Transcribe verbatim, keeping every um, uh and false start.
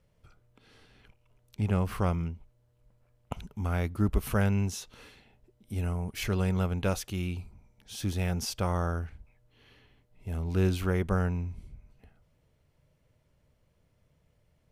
you know, from my group of friends, you know, Shirlane Lewandowski, Suzanne Starr, you know, Liz Rayburn,